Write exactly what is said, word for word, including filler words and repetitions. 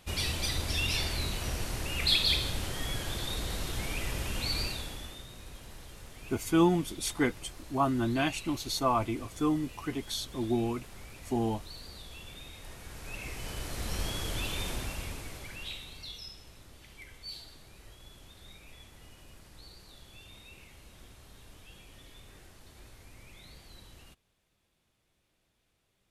The film's script won the National Society of Film Critics Award for